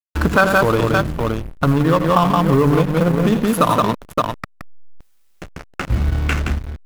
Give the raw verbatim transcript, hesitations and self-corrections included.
successfully, and we will come room with the sound.